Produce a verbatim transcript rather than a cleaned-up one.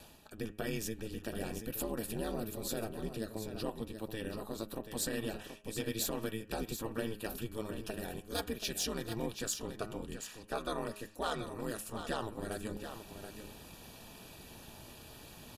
del paese e degli italiani. Per favore, finiamola di pensare la politica come un gioco di potere, è una cosa troppo seria e deve risolvere tanti problemi che affliggono gli italiani. La percezione di molti ascoltatori, Caldarone, è che quando noi affrontiamo come Radio